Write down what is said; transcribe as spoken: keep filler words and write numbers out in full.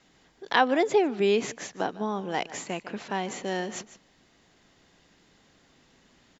I wouldn't say risks but more of like sacrifices